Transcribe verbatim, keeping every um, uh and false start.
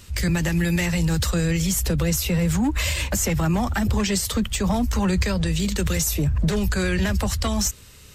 Que Madame le maire ait notre liste Bressuire-et-vous, c'est vraiment un projet structurant pour le cœur de ville de Bressuire. Donc euh, l'importance